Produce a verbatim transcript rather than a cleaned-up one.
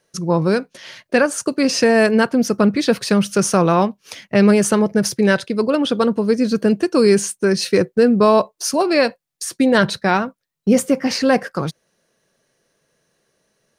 z głowy. Teraz skupię się na tym, co pan pisze w książce Solo, Moje samotne wspinaczki. W ogóle muszę panu powiedzieć, że ten tytuł jest świetny, bo w słowie wspinaczka jest jakaś lekkość.